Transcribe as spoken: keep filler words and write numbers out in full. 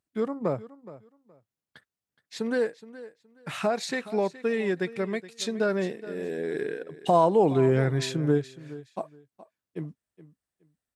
diyorum da. Şimdi her şey cloud'da yedeklemek için de hani e, pahalı oluyor yani şimdi.